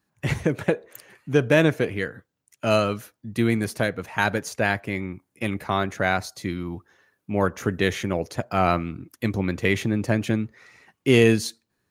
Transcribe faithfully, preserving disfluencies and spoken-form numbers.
But the benefit here of doing this type of habit stacking in contrast to more traditional t- um, implementation intention is